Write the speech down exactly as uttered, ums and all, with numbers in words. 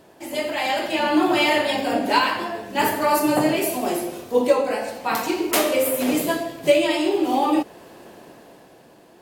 Dizer para ela que ela não era minha candidata nas próximas eleições, porque o Partido Progressista tem aí um nome